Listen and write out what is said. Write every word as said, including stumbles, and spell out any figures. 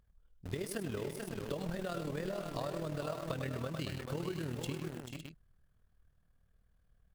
దేశంలో తొంభై నాలుగు వేల ఆరు వందల పన్నెండు మంది కోవిడ్ నుంచి